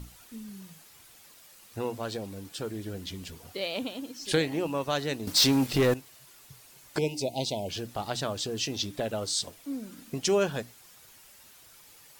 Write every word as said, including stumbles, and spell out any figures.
嗯，有没有发现我们策略就很清楚了？对。所以你有没有发现，你今天跟着阿翔老师，把阿翔老师的讯息带到手，嗯，你就会很